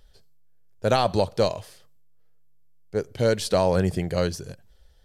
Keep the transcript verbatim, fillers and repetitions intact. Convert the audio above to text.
that are blocked off, but purge style anything goes there.